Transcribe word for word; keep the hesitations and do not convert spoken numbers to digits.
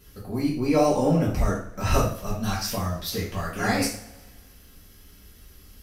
Look, we, we all own a part of, of Knox Farm State Park. Right.